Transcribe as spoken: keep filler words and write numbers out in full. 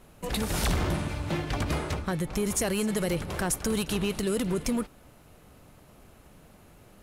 അത് തിരിച്ചറിയുന്നത് വരെ കസ്തൂരിക്ക് വീട്ടിൽ ഒരു ബുദ്ധിമുട്ട്